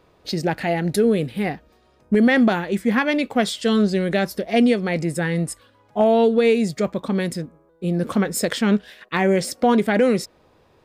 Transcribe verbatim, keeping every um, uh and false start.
she's like I am doing here. Remember, if you have any questions in regards to any of my designs, always drop a comment in the comment section. I respond. If I don't respond,